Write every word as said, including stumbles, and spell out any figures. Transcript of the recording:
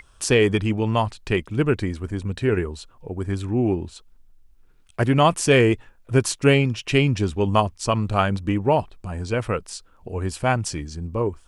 say that he will not take liberties with his materials or with his rules. I do not say that strange changes will not sometimes be wrought by his efforts or his fancies in both.